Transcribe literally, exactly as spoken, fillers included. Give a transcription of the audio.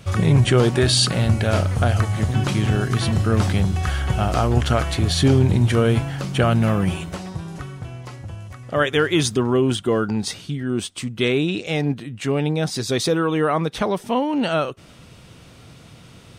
enjoy this, and uh, I hope your computer isn't broken. Uh, I will talk to you soon. Enjoy John Noreen. All right, there is the Rose Gardens Here's Today, and joining us, as I said earlier, on the telephone, uh,